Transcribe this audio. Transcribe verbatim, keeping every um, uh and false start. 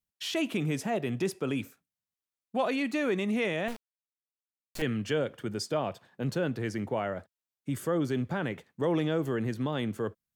shaking his head in disbelief. "What are you doing in here?" Tim jerked with a start and turned to his inquirer. He froze in panic, rolling over in his mind for a